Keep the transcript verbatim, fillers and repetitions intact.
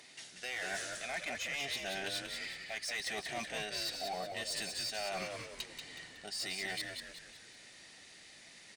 there, and I can change those, like say to a compass or distance, um, let's see here.